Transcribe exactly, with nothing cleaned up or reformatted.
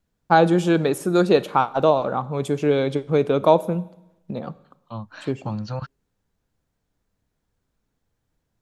他就是每次都写茶道，然后就是就会得高分那样，哦，就是广州